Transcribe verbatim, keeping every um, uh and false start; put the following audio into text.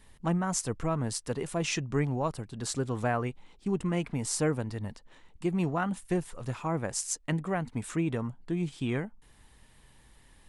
My master promised that if I should bring water to this little valley, he would make me a servant in it, give me one-fifth of the harvests, and grant me freedom. Do you hear?"